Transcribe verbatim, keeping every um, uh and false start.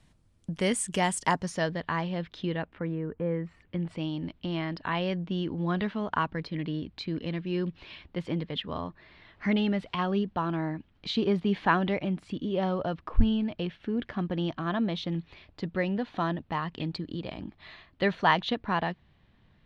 This guest episode that I have queued up for you is insane, and I had the wonderful opportunity to interview this individual. Her name is Ali Bonar. She is the founder and C E O of Queen, a food company on a mission to bring the fun back into eating. Their flagship product